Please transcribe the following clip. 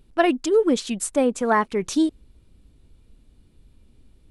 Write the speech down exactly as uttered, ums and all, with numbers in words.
But I do wish you'd stay till after tea.